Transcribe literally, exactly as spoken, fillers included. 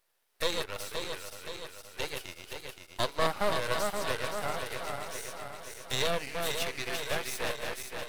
Ey Resul, de ki, Allah'a ve Resulü'ne itaat ediniz. Eğer yüce birilerse